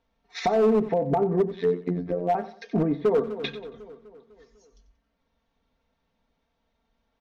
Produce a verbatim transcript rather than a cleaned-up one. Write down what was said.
Filing for bankruptcy is the last resort.